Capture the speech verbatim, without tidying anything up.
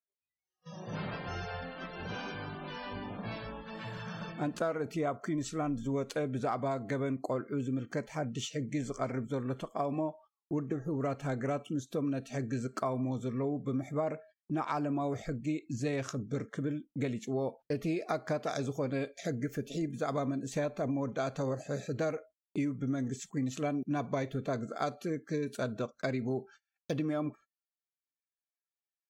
أنتر تياب كوينسلاند زوت بزعبا جبن قلعو زملكت حدش حجز قرب زرلو تقاومو ودب حورات هاجرات مستمنة حجز قاومو زرلو بمحبار نعلماو حجي زي خبر كبل قليجو اتي أكاتا عزخون حج فتحي بزعبا من اسياتا موداتا ورحي حدر إيو بمنجس كوينسلاند نابايتو تاقزات كتصدق قريبو ادميام